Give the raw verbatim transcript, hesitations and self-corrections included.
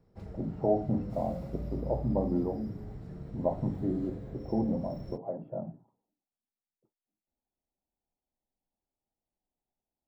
dem Schurkenstaat ist es offenbar gelungen, waffenfähiges Plutonium anzureichern.